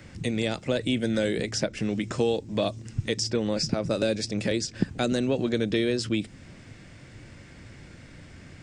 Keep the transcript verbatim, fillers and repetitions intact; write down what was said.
in the applet, even though exception will be caught, but it's still nice to have that there just in case. And then what we're going to do is we